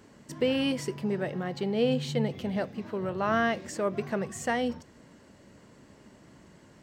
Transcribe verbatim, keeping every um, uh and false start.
Space, it can be about imagination, it can help people relax or become excited.